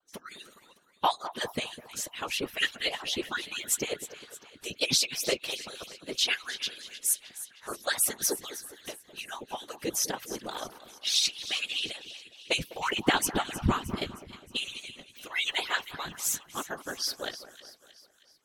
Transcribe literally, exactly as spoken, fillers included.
through all of the things, how she found it, how she financed it, the issues that came up, the challenges, her lessons learned, you know, all the good stuff we love. She made a forty thousand dollars profit in three and a half months on her first flip.